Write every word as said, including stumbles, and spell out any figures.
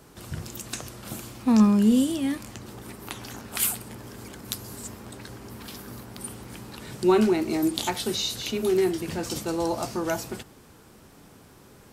Oh yeah. One went in. Actually, she went in because of the little upper respiratory.